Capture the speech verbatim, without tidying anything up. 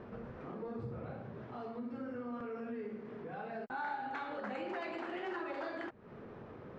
ಅನುಭವಿಸ್ತಾರೆ. ಆ ಮುಂದಿನ ದಿನಮಾನಗಳಲ್ಲಿ ಯಾರೇ ನಾವು ಧೈರ್ಯ ಆಗಿದ್ರೆ ನಾವೆಲ್ಲ